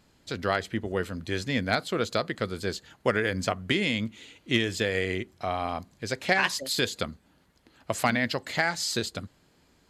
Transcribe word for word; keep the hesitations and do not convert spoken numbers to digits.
So it drives people away from Disney and that sort of stuff because it's this, what it ends up being is a uh, is a caste system, a financial caste system.